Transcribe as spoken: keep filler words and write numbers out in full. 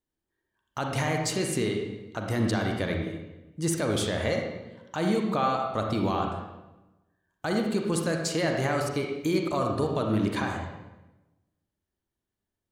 अध्याय छः से अध्ययन जारी करेंगे, जिसका विषय है अय्यूब का प्रतिवाद। अय्यूब की पुस्तक छः अध्याय उसके एक और दो पद में लिखा है,